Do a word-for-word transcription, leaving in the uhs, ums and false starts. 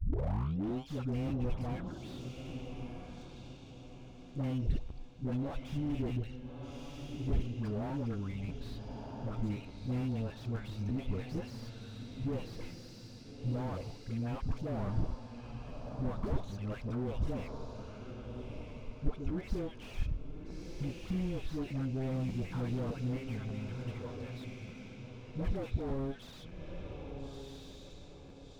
What's wrong with that? And when what needed with the longer remix of the Nameless versus Nicholas, this model can now perform more closely like the real thing. With the research, continuously unveiling the hydraulic nature of the individual is. Metaphors